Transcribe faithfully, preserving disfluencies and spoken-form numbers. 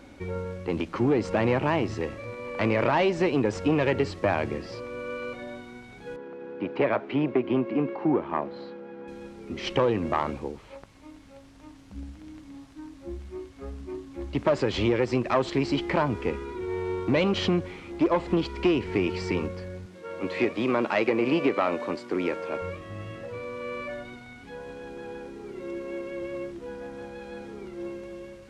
Denn die Kur ist eine Reise, eine Reise in das Innere des Berges. Die Therapie beginnt im Kurhaus, im Stollenbahnhof. Die Passagiere sind ausschließlich Kranke, Menschen, die oft nicht gehfähig sind und für die man eigene Liegewagen konstruiert hat.